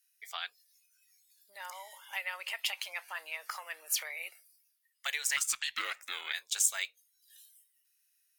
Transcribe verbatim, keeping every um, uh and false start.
You fine? No, I know. We kept checking up on you. Coleman was worried. But it was nice to be back, though, and just, like,